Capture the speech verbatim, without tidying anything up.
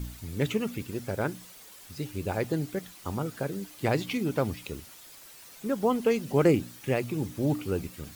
مےٚ چھُنہٕ فکرِ تران زِ ہدایتن پٮ۪ٹھ عمل کرٕنۍ کیٛازِ چھِ یوٗتاہ مشکل۔ مےٚ ووٚن تۄہہ گۄڑے ٹریکنگ بوٗٹھ لٲگتھ یُن۔